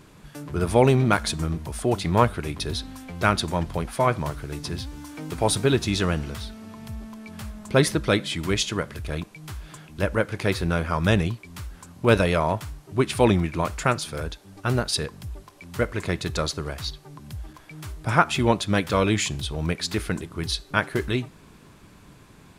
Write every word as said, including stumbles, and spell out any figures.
With a volume maximum of forty microlitres down to one point five microlitres, the possibilities are endless. Place the plates you wish to replicate, let Replicator know how many, where they are, which volume you'd like transferred, and that's it. Replicator does the rest. Perhaps you want to make dilutions or mix different liquids accurately.